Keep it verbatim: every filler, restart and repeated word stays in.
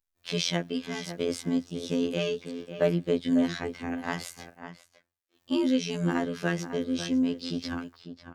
که شبیه است به اسم دی کی ای ولی بدون خطر است. این رژیم معروف است به رژیم کیتون.